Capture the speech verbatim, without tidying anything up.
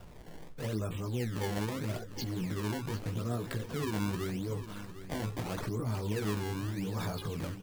ee la rabo gobolada iyo dowladda federaalka ee mideeyo oo cashuuraha loo ururiyo waxaas oo dhan